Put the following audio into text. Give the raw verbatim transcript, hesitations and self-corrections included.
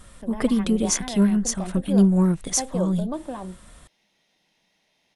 What could he do to secure himself from any more of this folly?